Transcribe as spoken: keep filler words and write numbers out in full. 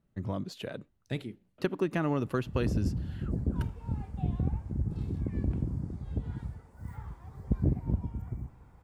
in Columbus, Chad. Thank you. Typically kind of one of the first places.